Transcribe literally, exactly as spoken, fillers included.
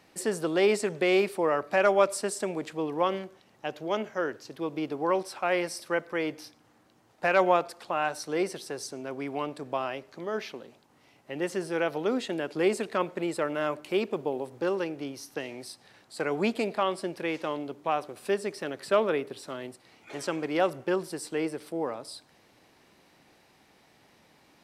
This is the laser bay for our petawatt system, which will run at one hertz. It will be the world's highest rep rate petawatt class laser system that we want to buy commercially. And this is a revolution that laser companies are now capable of building these things so that we can concentrate on the plasma physics and accelerator science, and somebody else builds this laser for us.